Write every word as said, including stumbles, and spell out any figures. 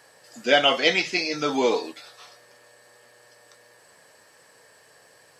than of anything in the world.